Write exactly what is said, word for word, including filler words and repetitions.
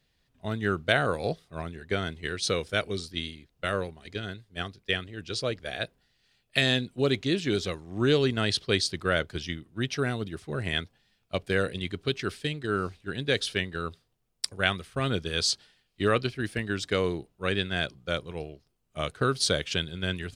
on your barrel or on your gun here. So if that was the barrel of my gun, mount it down here just like that. And what it gives you is a really nice place to grab, because you reach around with your forehand up there, and you could put your finger, your index finger, around the front of this. Your other three fingers go right in that, that little uh, curved section, and then your